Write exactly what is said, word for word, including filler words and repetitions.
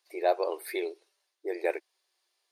tirava el fil i el llargava.